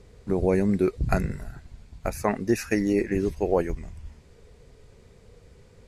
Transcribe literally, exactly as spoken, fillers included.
le royaume de Han, afin d'effrayer les autres royaumes.